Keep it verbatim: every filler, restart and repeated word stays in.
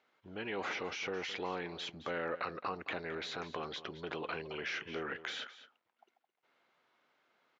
Many of Chaucer's lines bear an uncanny resemblance to Middle English lyrics.